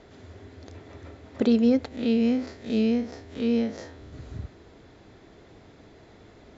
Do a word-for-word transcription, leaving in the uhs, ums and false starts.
привет привет привет привет